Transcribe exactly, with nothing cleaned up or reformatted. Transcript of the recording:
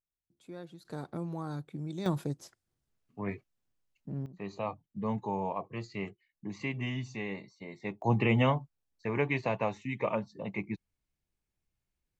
Tu as jusqu'à un mois à accumuler, en fait. Oui, Mm. c'est ça. Donc, euh, après, c'est le C D I, c'est c'est c'est contraignant. C'est vrai que ça t'assure qu'en en quelque